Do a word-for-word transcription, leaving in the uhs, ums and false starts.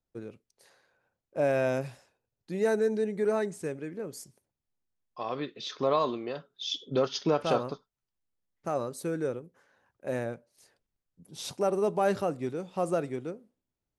Söylüyorum. Ee, Dünyanın en derin gölü hangisi Emre biliyor musun? Abi şıkları alalım ya. Ş- Dört şıklı yapacaktık. Tamam. Tamam söylüyorum. Ee, Şıklarda da Baykal Gölü, Hazar Gölü,